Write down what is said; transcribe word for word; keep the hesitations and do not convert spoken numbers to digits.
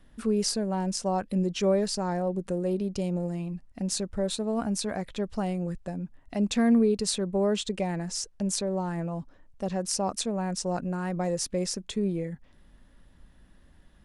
We Sir Lancelot in the joyous isle with the Lady Dame Elaine, and Sir Percival and Sir Ector playing with them, and turn we to Sir Bors de Ganis and Sir Lionel, that had sought Sir Lancelot nigh by the space of two year.